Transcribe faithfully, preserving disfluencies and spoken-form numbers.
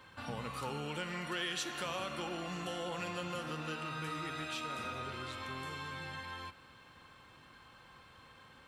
On a cold and gray Chicago morning, another little baby child was born.